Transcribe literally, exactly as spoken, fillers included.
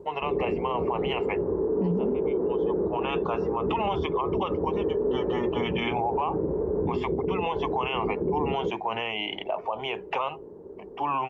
On est quasiment en famille en fait. Mm-hmm. Ça fait qu'on se connaît quasiment. Tout le monde se connaît. En tout cas, du côté de, de, de, de, de Yoruba, on se, tout le monde se connaît en fait. Tout le monde se connaît et la famille est grande. Tout le,